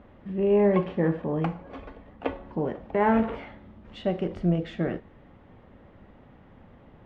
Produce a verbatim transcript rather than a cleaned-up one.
very carefully. Pull it back, check it to make sure it